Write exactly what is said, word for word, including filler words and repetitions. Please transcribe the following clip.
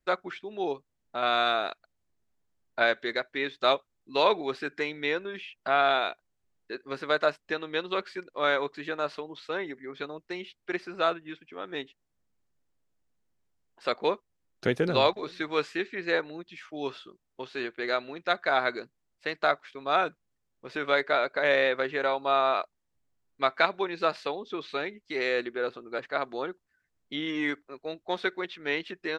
acostumou a, a pegar peso e tal. Logo, você tem menos a, você vai estar tendo menos oxi- é, oxigenação no sangue, porque você não tem precisado disso ultimamente. Sacou? Tô entendendo. Logo, se você fizer muito esforço, ou seja, pegar muita carga sem estar acostumado, você vai, ca- ca- é, vai gerar uma, uma carbonização no seu sangue, que é a liberação do gás carbônico, e com- consequentemente tendo